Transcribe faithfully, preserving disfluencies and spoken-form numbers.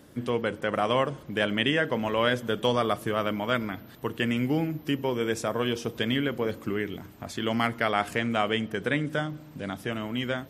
vertebrador de Almería, como lo es de todas las ciudades modernas, porque ningún tipo de desarrollo sostenible puede excluirla. Así lo marca la Agenda veinte treinta de Naciones Unidas